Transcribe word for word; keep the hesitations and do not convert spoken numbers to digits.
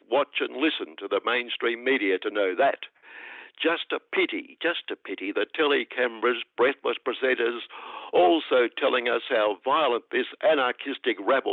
watch and listen to the mainstream media to know that. Just a pity, just a pity that telly cameras, breathless presenters, also telling us how violent this anarchistic rabble